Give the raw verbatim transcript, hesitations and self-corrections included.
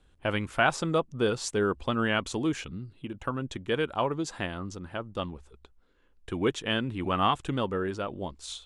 Having fastened up this their plenary absolution, he determined to get it out of his hands and have done with it, to which end he went off to Melbury's at once.